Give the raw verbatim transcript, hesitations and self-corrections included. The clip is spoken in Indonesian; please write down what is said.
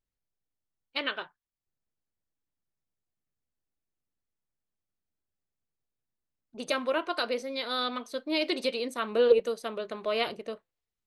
Enak kah? Dicampur apa Kak biasanya? Eh, maksudnya itu dijadiin sambel gitu, sambel tempoyak gitu.